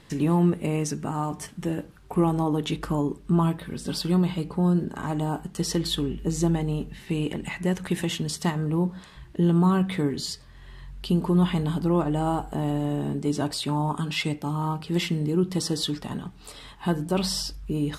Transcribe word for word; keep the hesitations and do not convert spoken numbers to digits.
اليوم is about the chronological markers. درس اليوم حيكون على التسلسل الزمني في الأحداث وكيفاش نستعملوا الماركرز كي نكونوا حين نهضروا على ديز اكسيون انشطه، كيفاش نديروا التسلسل تاعنا. هذا الدرس